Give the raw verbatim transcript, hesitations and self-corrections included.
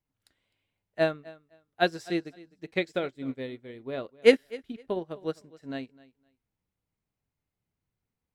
Um, as I say, the, the Kickstarter is doing very, very well. If people have listened tonight